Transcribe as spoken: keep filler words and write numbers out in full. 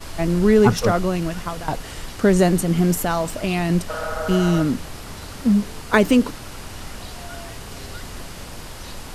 and really Absolutely. struggling with how that presents in himself. And um, I think